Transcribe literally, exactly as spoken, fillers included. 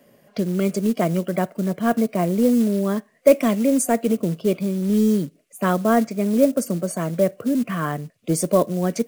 ถึงแม้จะมีการยกระดับคุณภาพในการเลี้ยงงัวแต่การเลี้ยงสัตว์อยู่ในกรุงเทพแห่งนี้ชาวบ้านจะยังเลี้ยงผสมผสานแบบพื้นฐานโดยเฉพาะงัวจะ